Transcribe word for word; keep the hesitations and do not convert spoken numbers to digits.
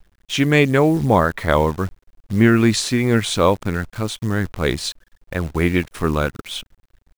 She made no remark, however, merely seating herself in her customary place, and waited for letters.